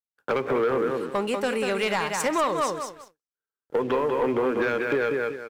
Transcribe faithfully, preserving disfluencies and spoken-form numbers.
Arratsaldeon. Ongietorri geurera, zemoz? Ondo, ondo, ja, ja.